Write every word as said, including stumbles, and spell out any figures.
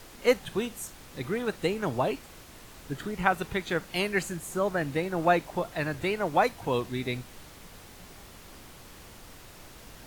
It tweets, agree with Dana White? The tweet has a picture of Anderson Silva and Dana White qu- and a Dana White quote reading,